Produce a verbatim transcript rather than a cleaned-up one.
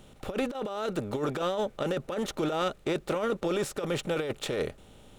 ફરીદાબાદ, ગુડગાંવ અને પંચકુલા એ ત્રણ police commissionerate છે.